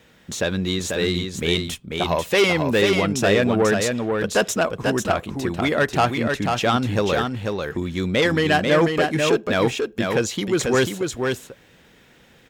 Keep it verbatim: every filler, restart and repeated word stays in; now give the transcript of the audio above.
seventies, they made, made the Hall of Fame, Hall of they Fame, won Cy Young Awards, Awards, but that's not but who that's we're talking who to. We're talking we are talking we are to talking John, to Hiller, John Hiller, who you may or may not know, but you should know, because he was worth he was worth